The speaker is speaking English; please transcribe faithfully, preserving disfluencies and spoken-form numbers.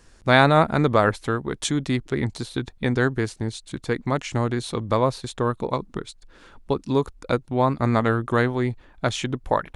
Diana and the barrister were too deeply interested in their business to take much notice of Bella's historical outburst, but looked at one another gravely as she departed.